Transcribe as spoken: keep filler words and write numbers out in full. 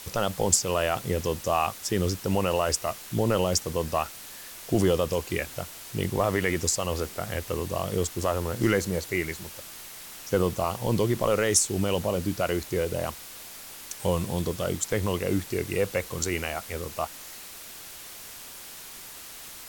tänään Ponssilla ja, ja tota, siinä on sitten monenlaista, monenlaista tota, kuviota toki, että niin kuin vähän Villekin tuossa sanoisi, että, että tota, joskus saa semmoinen yleismiesfiilis, mutta se tota, on toki paljon reissua, meillä on paljon tytäryhtiöitä ja on, on tota, yksi teknologiayhtiökin, Epec on siinä ja, ja tota,